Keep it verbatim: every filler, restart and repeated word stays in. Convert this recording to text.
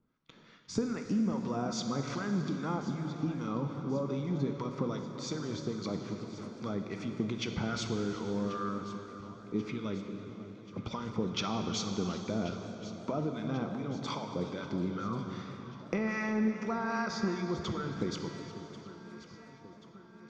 Send an email blast. My friends do not use email. Well, they use it, but for like serious things, like like if you forget your password or if you're like applying for a job or something like that. But other than that, we don't talk like that through email. And lastly was Twitter and Facebook.